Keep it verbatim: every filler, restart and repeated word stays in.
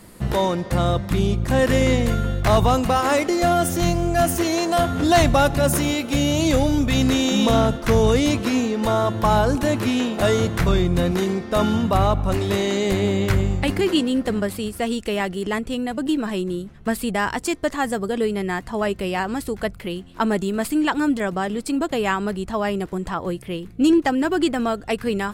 पौंथा पीखरे अवांग बाइडिया सिंग सीना लेबा कसीगी उम्बिनी मा खोईगी मा पालदगी ऐ खोइना निंग तंबा फंगले अखोइगी निंग तंबसी सही कयागी लांथेंगनबगी महैनी मसीदा अचेत पथाजबगा लोइनना थवाई कया मसु कटख्रे अमदी मसिंग लांगमद्रबा लुचिंगबा कया अमगी थवाइना पुंथा ओइख्रे निंग तमनबगी दमग अखोइना